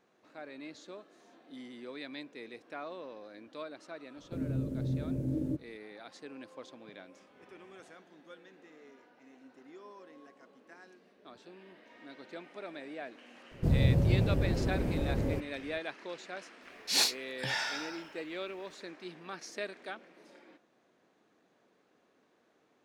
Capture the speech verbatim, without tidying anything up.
Trabajar en eso y obviamente el Estado en todas las áreas, no solo la educación, eh, hacer un esfuerzo muy grande. ¿Estos números se dan puntualmente en el interior, en la capital? No, es un, una cuestión promedial. Eh, tiendo a pensar que en la generalidad de las cosas, eh, en el interior vos sentís más cerca